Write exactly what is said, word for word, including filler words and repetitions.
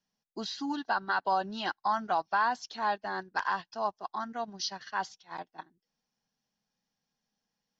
اصول و مبانی آن را وضع کردند و اهداف آن را مشخص کردند.